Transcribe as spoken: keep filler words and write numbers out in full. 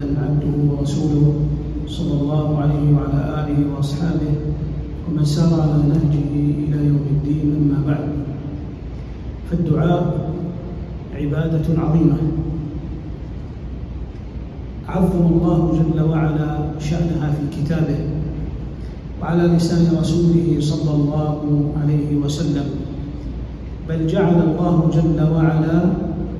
عبده ورسوله صلى الله عليه وعلى آله وأصحابه ومن سار على نهجه إلى يوم الدين. أما بعد، فالدعاء عبادة عظيمة عظم الله جل وعلا شأنها في كتابه وعلى لسان رسوله صلى الله عليه وسلم، بل جعل الله جل وعلا